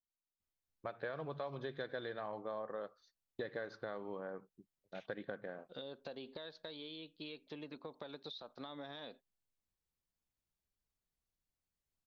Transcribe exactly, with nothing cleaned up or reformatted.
मैं तैयार हूँ, बताओ मुझे क्या क्या लेना होगा और क्या क्या इसका वो है, तरीका क्या है। अ, तरीका इसका यही है कि एक्चुअली देखो, पहले तो सतना में है।